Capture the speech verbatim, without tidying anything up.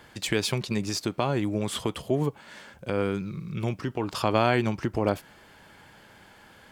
situation qui n'existe pas et où on se retrouve, euh, non plus pour le travail, non plus pour la